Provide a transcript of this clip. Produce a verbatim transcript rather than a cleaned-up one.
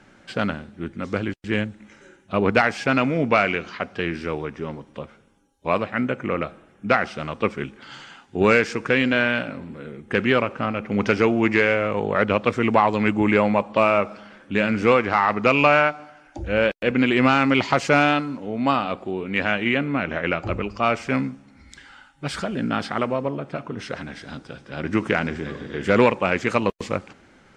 سنة تنبه للزين، أبو أحد عشر سنة مو بالغ حتى يتزوج يوم الطفل، واضح عندك لو لا؟ أحد عشر سنة طفل، وشكينة كبيرة كانت ومتزوجة وعندها طفل، بعضهم يقول يوم الطف، لأن زوجها عبد الله ابن الإمام الحسن، وما أكو نهائيا ما لها علاقة بالقاسم. بس خلي الناس على باب الله تاكل الشحنة، أرجوك يعني جالورطة هاي شي خلصت.